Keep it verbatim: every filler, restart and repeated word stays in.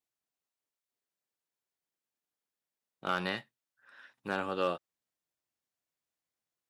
ああね。なるほど。